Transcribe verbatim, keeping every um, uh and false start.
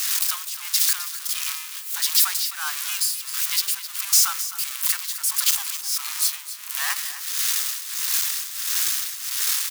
É só um time de samba que a gente vai tirar isso e a gente vai compensar com o quê? Se a medicação tá te compensando, né?